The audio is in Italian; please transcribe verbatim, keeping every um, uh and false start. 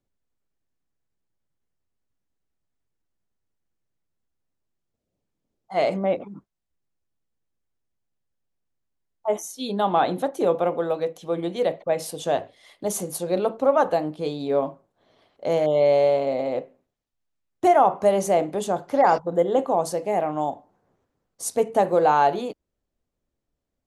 Eh, ma- Eh sì, no, ma infatti io però quello che ti voglio dire è questo, cioè, nel senso che l'ho provata anche io, eh, però per esempio, cioè, ha creato delle cose che erano spettacolari,